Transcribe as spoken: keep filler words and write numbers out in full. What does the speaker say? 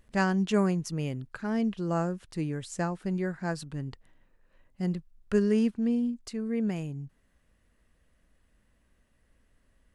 Don joins me in kind love to yourself and your husband, and believe me to remain,